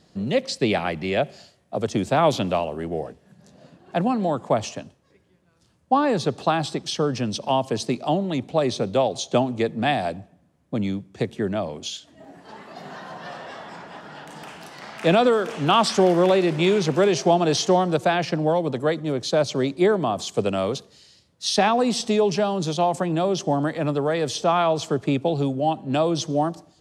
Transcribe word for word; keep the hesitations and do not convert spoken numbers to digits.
nixed the idea of a two thousand dollar reward. And one more question. Why is a plastic surgeon's office the only place adults don't get mad when you pick your nose? In other nostril-related news, a British woman has stormed the fashion world with a great new accessory, earmuffs for the nose. Sally Steele Jones is offering nose warmer in an array of styles for people who want nose warmth